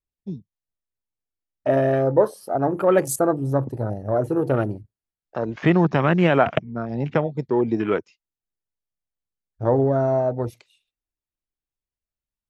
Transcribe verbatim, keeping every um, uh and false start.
آه بص، انا ممكن اقول لك السنه بالظبط كمان، هو ألفين وتمانية. ألفين وتمانية؟ لا، ما يعني انت ممكن تقول لي دلوقتي. هو بوشكش.